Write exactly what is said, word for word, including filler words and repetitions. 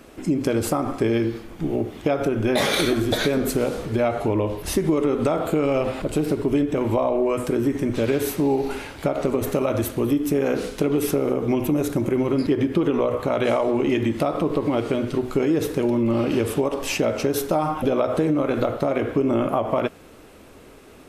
interesante, o piatră de rezistență de acolo. Sigur, dacă aceste cuvinte v-au trezit interesul, cartea vă stă la dispoziție. Trebuie să mulțumesc în primul rând editorilor care au editat-o, tocmai pentru că este un efort și acesta, de la tehnoredactare până apare